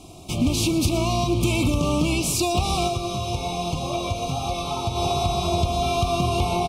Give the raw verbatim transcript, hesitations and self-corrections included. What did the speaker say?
내 심장 뛰고 있어.